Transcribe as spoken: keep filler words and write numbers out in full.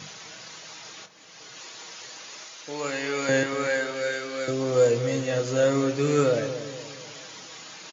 Ой, ой, ой, ой, ой, ой, меня зовут Ой.